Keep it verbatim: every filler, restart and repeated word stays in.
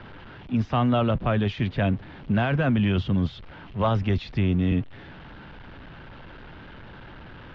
insanlarla paylaşırken nereden biliyorsunuz vazgeçtiğini,